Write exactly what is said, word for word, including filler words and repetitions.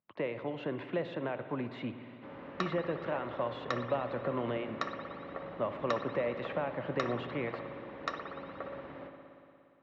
tegels en flessen naar de politie. Die zetten traangas en waterkanonnen in. De afgelopen tijd is vaker gedemonstreerd.